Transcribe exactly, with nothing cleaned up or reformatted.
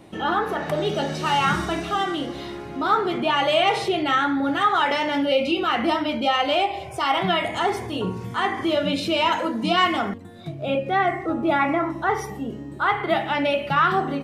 अहं सप्तमी कक्षायां पठामि। मम विद्यालयस्य नाम मोना मॉडर्न अंग्रेजी माध्यम विद्यालय सारंगढ़ अस्ति। अद्य विषयः उद्यानम्। एतत् उद्यानम् अस्ति। अत्र अनेकाः